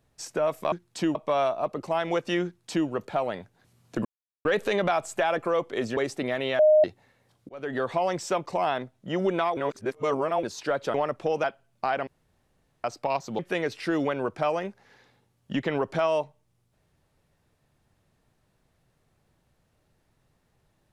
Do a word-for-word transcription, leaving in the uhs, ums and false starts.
stuff up to up, uh, up a climb with you to rappelling. The great thing about static rope is you're wasting any energy. Whether you're hauling some climb, you would not know this, but run on the stretch. You want to pull that item as possible. The same thing is true when rappelling. You can rappel